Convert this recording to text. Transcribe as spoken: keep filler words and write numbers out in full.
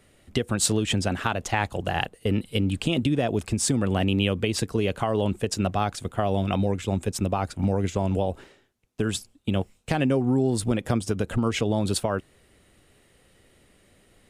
different solutions on how to tackle that. And and you can't do that with consumer lending. You know, basically a car loan fits in the box of a car loan, a mortgage loan fits in the box of a mortgage loan. Well, there's, you know, kind of no rules when it comes to the commercial loans as far as